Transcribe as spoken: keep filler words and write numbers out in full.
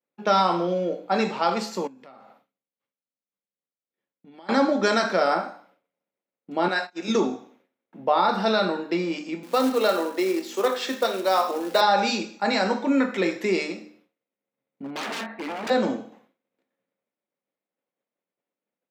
ఉంటాము అని భావిస్తూ ఉంటాం. మనము గనక మన ఇల్లు బాధల నుండి, ఇబ్బందుల నుండి సురక్షితంగా ఉండాలి అని అనుకున్నట్లయితే మన ఇళ్లను